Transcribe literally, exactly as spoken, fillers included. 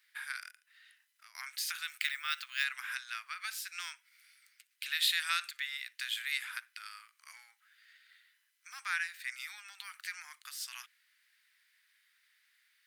وعم تستخدم كلمات بغير محلها، بس انه كليشيهات بالتجريح حتى، او ما بعرف يعني. هو الموضوع كتير معقد صراحة.